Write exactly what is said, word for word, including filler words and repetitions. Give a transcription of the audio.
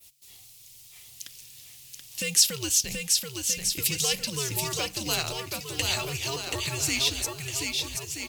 Thanks for listening. Thanks for listening. If you'd like to learn more about the lab and how we help organizations, organizations,